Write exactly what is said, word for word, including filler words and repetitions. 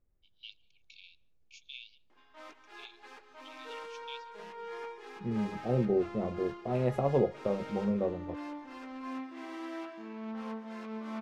음, 아니 뭐 그냥 뭐 빵에 싸서 먹다 먹는다던가.